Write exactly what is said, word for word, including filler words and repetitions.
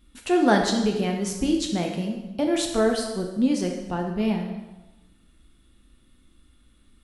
After luncheon began the speech-making, interspersed with music by the band.